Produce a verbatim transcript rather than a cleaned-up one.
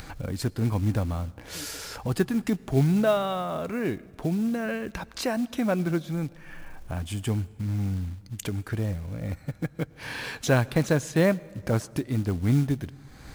있었던 겁니다만 어쨌든 그 봄날을 봄날답지 않게 만들어주는 아주 좀, 음, 좀 그래요. 자, 캔사스의 Dust in the Wind